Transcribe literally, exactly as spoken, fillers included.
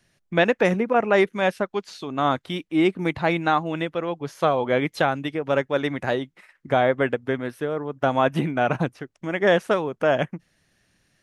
मैंने पहली बार लाइफ में ऐसा कुछ सुना कि एक मिठाई ना होने पर वो गुस्सा हो गया कि चांदी के बरक वाली मिठाई गायब है डब्बे में से और वो दामाद जी नाराज हो। मैंने कहा ऐसा होता है?